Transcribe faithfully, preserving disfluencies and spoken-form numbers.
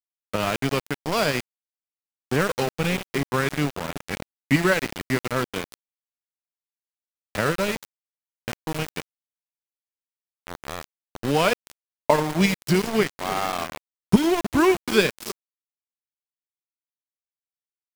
uh, I do love Chick-fil-A. They're opening a brand new one. And be ready if you haven't heard this. Paradise, Central Lincoln. What are we doing? Wow. Who approved this?